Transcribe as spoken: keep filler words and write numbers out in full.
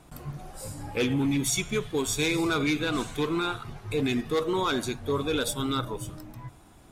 El municipio posee una vida nocturna en en torno al sector de la Zona Rosa.